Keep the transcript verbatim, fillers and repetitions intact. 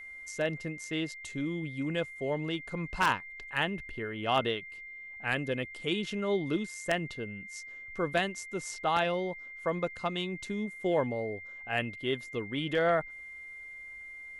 sentences too uniformly compact and periodic, and an occasional loose sentence prevents the style from becoming too formal and gives the reader